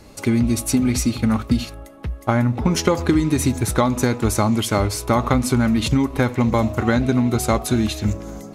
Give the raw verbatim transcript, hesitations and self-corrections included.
Das Gewinde ist ziemlich sicher noch dicht. Bei einem Kunststoffgewinde sieht das Ganze etwas anders aus. Da kannst du nämlich nur Teflonband verwenden, um das abzudichten.